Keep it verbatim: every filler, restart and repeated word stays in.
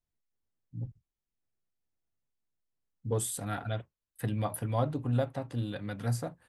بص انا انا في الم... في المواد كلها بتاعت المدرسه،